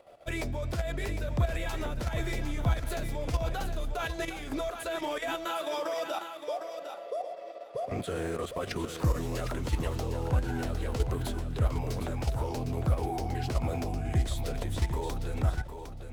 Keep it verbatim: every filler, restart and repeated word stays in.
Рік потребі, тепер я на драйві. Мій вайб це свобода, тотальний ігнор, це моя нагорода. Це розпачу скроніння, кремтіння в головадіннях. Я випив цю драму, немов холодну каву. Між нами нулі, стерті всі координати.